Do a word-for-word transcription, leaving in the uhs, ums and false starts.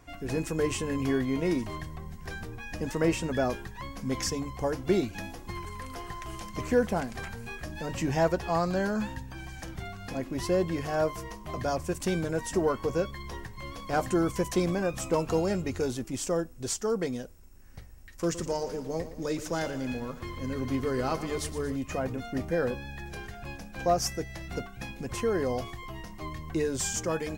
There's information in here you need. Information about mixing part B. The cure time. Once you have it on there, like we said, you have about fifteen minutes to work with it. After fifteen minutes, don't go in, because if you start disturbing it, first of all, it won't lay flat anymore, and it'll be very obvious where you tried to repair it. Plus, the, the material is starting